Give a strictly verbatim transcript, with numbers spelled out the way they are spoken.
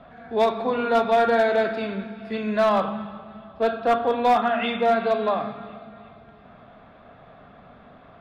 وكل ضلالة في النار فاتقوا الله عباد الله.